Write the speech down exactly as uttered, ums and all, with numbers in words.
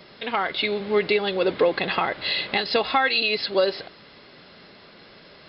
heart. You were dealing with a broken heart. And so Heart Ease was